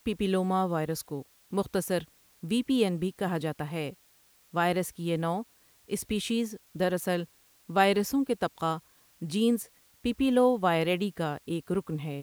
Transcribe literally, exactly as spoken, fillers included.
Papilloma virus کو مختصر وی پی N بھی کہا جاتا ہے وائرس کی یہ نوع اسپیشیز دراصل وائرسوں کے طبقہ جینس پیپیلووائریڈی کا ایک رکن ہے۔